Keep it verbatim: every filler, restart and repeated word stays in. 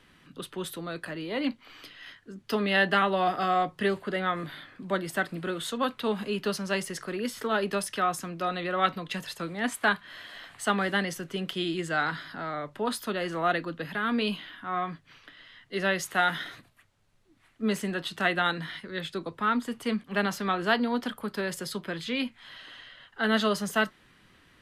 uspustu u mojoj karijeri. To mi je dalo uh, priliku da imam bolji startni broj u subotu i to sam zaista iskoristila i doskijala sam do nevjerovatnog četvrtog mjesta. Samo jedanaest stotinki iza uh, postolja, iza Lare Good Behrami. Uh, I zaista mislim da ću taj dan još dugo pamtiti. Danas smo imali zadnju utrku, to jeste Super G. Nažalost sam start